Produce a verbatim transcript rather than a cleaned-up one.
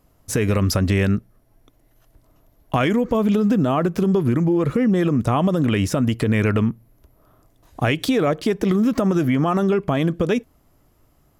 சேகரம் சஞ்சயன். ஐரோப்பாவிலிருந்து நாடு திரும்ப விரும்புவர்கள் மேலும் தாமதங்களை சந்திக்க நேரிடும். ஐக்கிய ராச்சியத்திலிருந்து தமது விமானங்கள் பயணிப்பதை